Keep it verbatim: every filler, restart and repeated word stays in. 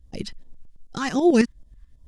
I always